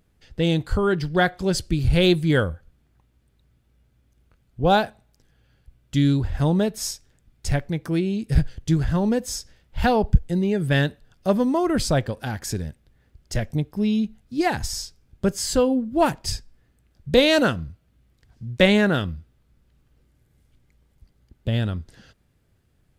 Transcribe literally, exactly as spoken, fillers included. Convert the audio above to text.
They encourage reckless behavior. What? Do helmets technically, do helmets help in the event of a motorcycle accident? Technically, yes. But so what? Ban them. Ban them. Ban them.